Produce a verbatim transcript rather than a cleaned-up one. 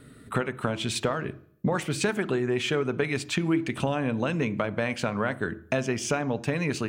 credit crunch has started. More specifically, they show the biggest two-week decline in lending by banks on record, as they simultaneously